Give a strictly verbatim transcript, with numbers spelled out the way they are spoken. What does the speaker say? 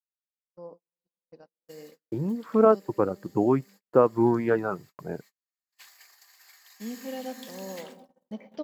と違って、インフラとかだとどういった分野になるんですかね？インフラだと、ネット